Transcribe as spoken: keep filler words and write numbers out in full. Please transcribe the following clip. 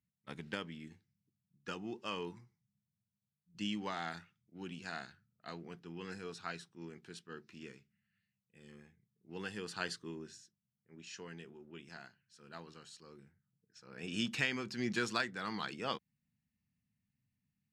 like a W, double O, D Y, Woody High. I went to Woodland Hills High School in Pittsburgh, P A. And Woodland Hills High School is, and we shortened it with Woody High. So that was our slogan. So he came up to me just like that. I'm like, yo.